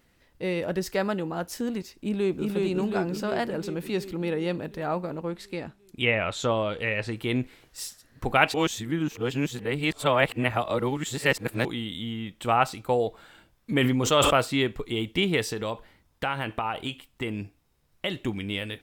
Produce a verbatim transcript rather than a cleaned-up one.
Øh, og det skal man jo meget tidligt i løbet, I fordi løbet, nogle gange så er det altså med firs kilometer hjem, at det afgørende ryk sker. Ja, og så altså igen, Pogacar synes, at det er helt så ikke nær, og du synes, i, i Dvars i går. Men vi må så også bare sige, at i det her setup, der er han bare ikke den alt dominerende